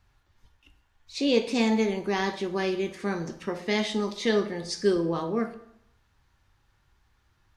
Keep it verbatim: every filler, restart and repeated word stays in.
She attended and graduated from the Professional Children's School while working.